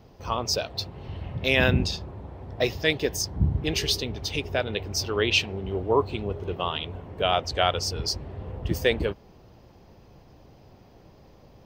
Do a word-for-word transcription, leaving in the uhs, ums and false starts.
concept. And I think it's interesting to take that into consideration when you're working with the divine, gods, goddesses, to think of